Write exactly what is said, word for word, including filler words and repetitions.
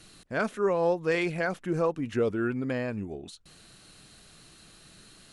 After all, they have to help each other in the manuals.